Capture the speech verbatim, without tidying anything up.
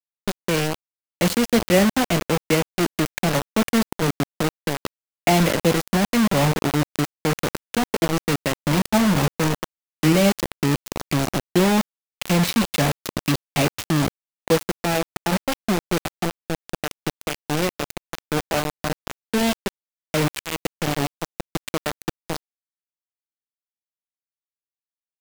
say it is a general and objective kind of focus on the social, and there is nothing wrong with the social. So also that mental muscle led this to grow, and she just be happy. But by unfortunately,